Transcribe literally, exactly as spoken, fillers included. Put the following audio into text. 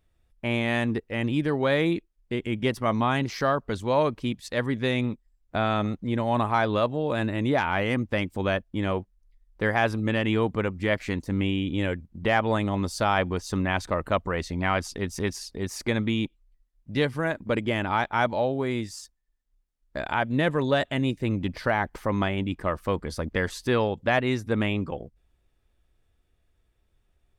And and either way, it, it gets my mind sharp as well. It keeps everything, um, you know, on a high level. And, and yeah, I am thankful that, you know, there hasn't been any open objection to me, you know, dabbling on the side with some NASCAR Cup racing. Now it's it's it's it's going to be different, but again, I, I've always, I've never let anything detract from my IndyCar focus. Like there's still, that is the main goal.